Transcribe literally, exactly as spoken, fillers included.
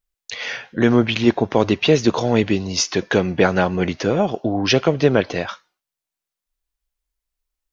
Le mobilier comporte des pièces de grands ébénistes comme Bernard Molitor ou Jacob Desmalter.